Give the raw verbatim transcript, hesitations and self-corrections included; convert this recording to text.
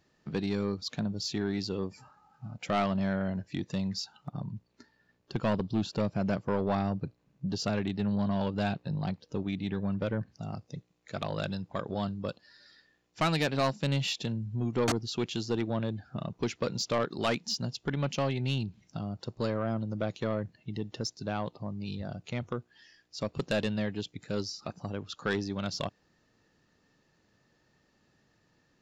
video. It's kind of a series of uh, trial and error and a few things. Um, took all the blue stuff, had that for a while, but decided he didn't want all of that and liked the Weed Eater one better. Uh, I think got all that in part one, but finally got it all finished and moved over the switches that he wanted. Uh, push button start, lights, and that's pretty much all you need uh, to play around in the backyard. He did test it out on the uh, camper, so I put that in there just because I thought it was crazy when I saw it.